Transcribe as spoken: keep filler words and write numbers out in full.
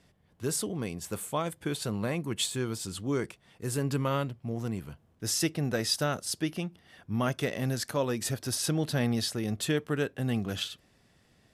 This all means the five-person language services work is in demand more than ever. The second they start speaking, Micah and his colleagues have to simultaneously interpret it in English.